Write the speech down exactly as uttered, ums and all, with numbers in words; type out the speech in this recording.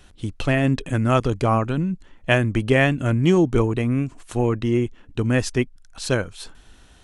He planted another garden and began a new building for the domestic serfs.